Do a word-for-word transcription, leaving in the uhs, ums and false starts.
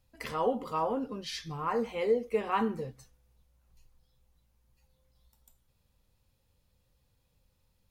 Graubraun und schmal-hell gerandet.